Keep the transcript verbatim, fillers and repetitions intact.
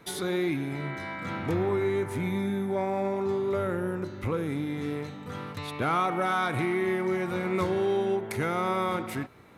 Say, boy, if you want to learn to play, start right here with an old country